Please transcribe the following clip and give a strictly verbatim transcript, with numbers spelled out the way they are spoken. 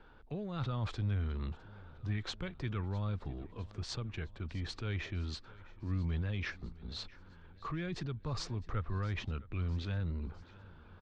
All that afternoon, the expected arrival of the subject of Eustatia's ruminations created a bustle of preparation at Bloom's End.